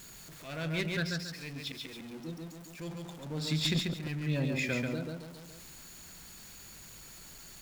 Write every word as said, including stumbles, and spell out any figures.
Param yetmez kredi çekerim dedi. Çok babası için önemli yani şu anda.